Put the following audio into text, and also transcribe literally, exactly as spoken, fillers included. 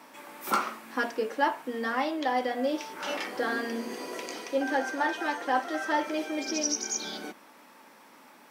Hat geklappt? Nein, leider nicht. Dann, jedenfalls manchmal klappt es halt nicht mit dem